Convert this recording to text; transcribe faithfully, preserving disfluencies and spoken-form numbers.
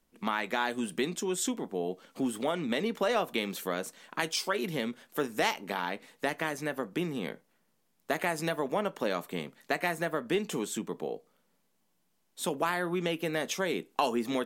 my guy who's been to a Super Bowl, who's won many playoff games for us, I trade him for that guy. That guy's never been here. That guy's never won a playoff game. That guy's never been to a Super Bowl. So why are we making that trade? Oh, he's more